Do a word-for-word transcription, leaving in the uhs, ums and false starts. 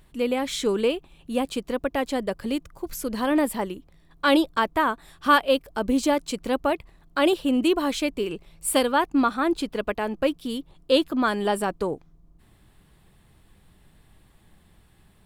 लेल्या शोले या चित्रपटाच्या दखलीत खूप सुधारणा झाली आणि आता हा एक अभिजात चित्रपट आणि हिंदी भाषेतील सर्वात महान चित्रपटांपैकी एक मानला जातो.